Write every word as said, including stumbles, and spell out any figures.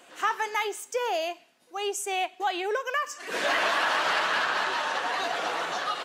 have a nice day, we say, what are you looking at?